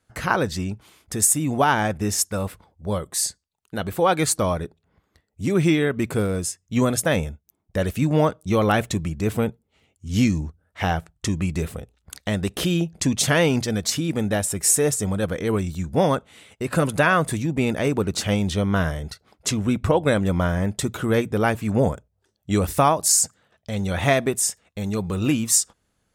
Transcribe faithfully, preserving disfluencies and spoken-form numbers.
psychology to see why this stuff works. Now, before I get started, you're here because you understand that if you want your life to be different, you have to be different. And the key to change and achieving that success in whatever area you want, it comes down to you being able to change your mind, to reprogram your mind to create the life you want. Your thoughts and your habits and your beliefs